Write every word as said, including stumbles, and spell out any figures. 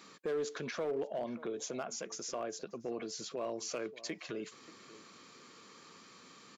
there is control on goods, and that's exercised at the borders as well. So particularly